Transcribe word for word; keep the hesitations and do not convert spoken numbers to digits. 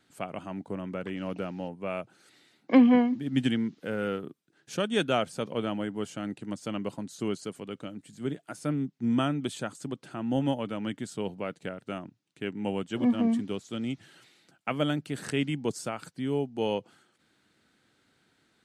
فراهم کنم برای این آدما و میدونیم شاید یه درصد آدمایی باشن که مثلا بخوان سوء استفاده کنن چیزی، ولی اصلا من به شخصی با تمام آدمایی که صحبت کردم که مواجه بودم همچین داستانی، اولا که خیلی با سختی و با